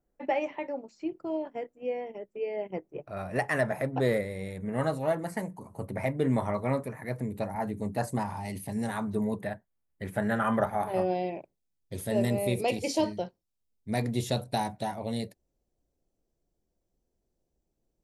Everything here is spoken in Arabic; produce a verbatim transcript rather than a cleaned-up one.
بحب اي حاجه موسيقى هاديه هاديه هاديه. آه لا انا بحب آه، من وانا صغير مثلا ك- كنت بحب المهرجانات والحاجات المترقعه دي. كنت اسمع الفنان عبده موتة، الفنان عمرو حاحه، تمام. الفنان تمام، خمسين مجدي سنت، شطه. مجدي شطة بتاع اغنيه